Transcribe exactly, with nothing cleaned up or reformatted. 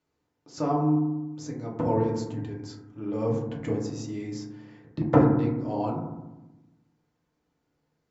Some Singaporean students love to join C C As depending on